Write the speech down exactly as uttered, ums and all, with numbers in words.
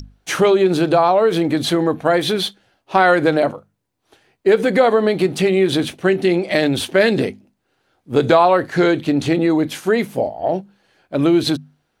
trillions of dollars in consumer prices higher than ever. If the government continues its printing and spending, the dollar could continue its free fall and lose its